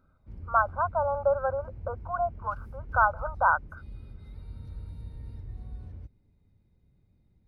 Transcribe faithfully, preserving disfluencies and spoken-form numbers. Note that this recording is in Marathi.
माझ्या कॅलेंडरवरील एकूण एक गोष्टी काढून टाक.